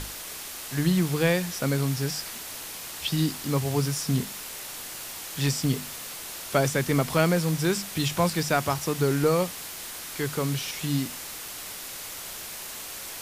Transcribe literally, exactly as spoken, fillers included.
Lui il ouvrait sa maison de disques, puis il m'a proposé de signer. J'ai signé. Enfin, ça a été ma première maison de disques, puis je pense que c'est à partir de là que comme je suis